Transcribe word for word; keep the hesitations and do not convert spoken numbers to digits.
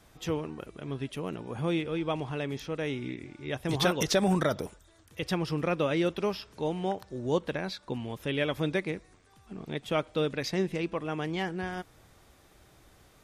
hemos dicho, bueno, pues hoy, hoy vamos a la emisora y, y hacemos Echa, algo. Echamos un rato. Echamos un rato. Hay otros como u otras, como Celia Lafuente, que bueno, han hecho acto de presencia ahí por la mañana.